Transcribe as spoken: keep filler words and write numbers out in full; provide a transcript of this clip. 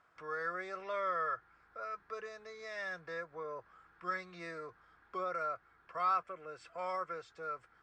temporary allure, uh, but in the end it will bring you but a profitless harvest of